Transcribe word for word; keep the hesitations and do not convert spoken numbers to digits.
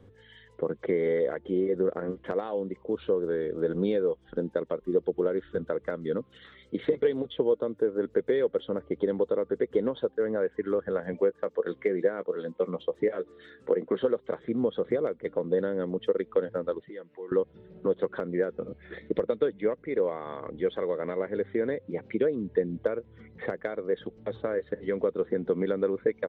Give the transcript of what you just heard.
porque aquí han instalado un discurso de, del miedo frente al Partido Popular y frente al cambio, ¿no? Y siempre hay muchos votantes del P P o personas que quieren votar al P P que no se atreven a decirlo en las encuestas por el qué dirá, por el entorno social, por incluso el ostracismo social al que condenan a muchos rincones de Andalucía, en pueblos, nuestros candidatos, ¿no? Y por tanto yo aspiro a, yo salgo a ganar las elecciones y aspiro a intentar sacar de sus casas ese millón cuatrocientos mil andaluces que